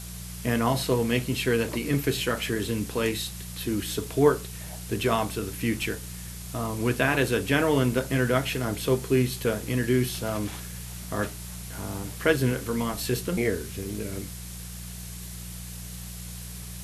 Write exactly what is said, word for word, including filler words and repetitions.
and also making sure that the infrastructure is in place to support the jobs of the future. Um, with that as a general in introduction, I'm so pleased to introduce um, our uh, president of Vermont System. Years, and um,